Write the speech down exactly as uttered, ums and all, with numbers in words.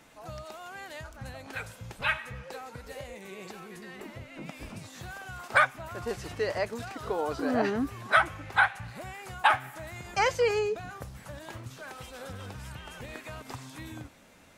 Het heeft zich dit echt goed gekozen. Mm-hmm. Is hij?